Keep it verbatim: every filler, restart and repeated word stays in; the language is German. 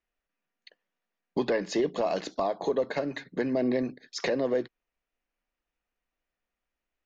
Wurde ein Zebra als Barcode erkannt, wenn man den Scanner weit